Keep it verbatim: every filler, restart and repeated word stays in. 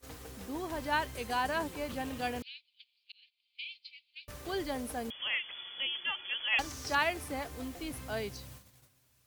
दू हजार ग्यारह के जनगणना कुल जनसंख्या चारि सए उनतीस अछि।